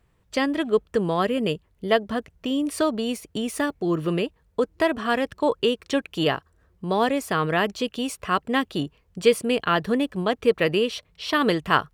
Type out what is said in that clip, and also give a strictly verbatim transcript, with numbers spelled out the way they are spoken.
चंद्रगुप्त मौर्य ने लगभग तीन सौ बीस ईसा पूर्व में उत्तर भारत को एकजुट किया, मौर्य साम्राज्य की स्थापना की जिसमें आधुनिक मध्य प्रदेश शामिल था।